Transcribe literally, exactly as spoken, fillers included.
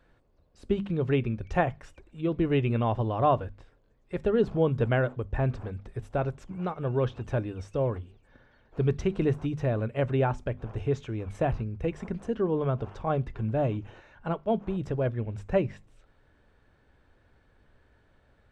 Speaking of reading the text, you'll be reading an awful lot of it. If there is one demerit with Pentiment, it's that it's not in a rush to tell you the story. The meticulous detail in every aspect of the history and setting takes a considerable amount of time to convey, and it won't be to everyone's tastes.